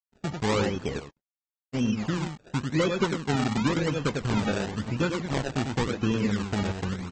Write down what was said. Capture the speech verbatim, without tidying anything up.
operator. And he later in the beginning of September, he doesn't have to start being in the